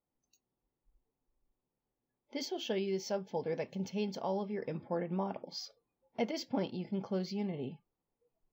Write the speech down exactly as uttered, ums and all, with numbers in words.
This will show you the subfolder that contains all of your imported models. At this point, you can close Unity.